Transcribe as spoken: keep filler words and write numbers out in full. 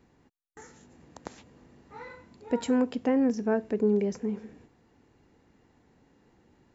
почему китай называют поднебесной